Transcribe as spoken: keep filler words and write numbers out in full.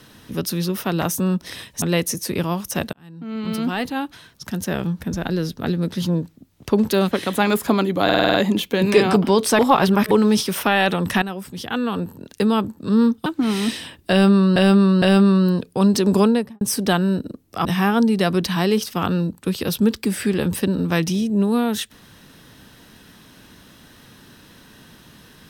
Die wird sowieso verlassen, man lädt sie zu ihrer Hochzeit ein mhm. und so weiter. Das kannst ja, kannst ja alles, alle möglichen Punkte. Ich wollte gerade sagen, das kann man überall hinspinnen. Ge- ja. Geburtstag, oh, also macht ohne mich gefeiert und keiner ruft mich an und immer. Mm, mhm. ähm, ähm, ähm, und im Grunde kannst du dann Herren, die da beteiligt waren, durchaus Mitgefühl empfinden, weil die nur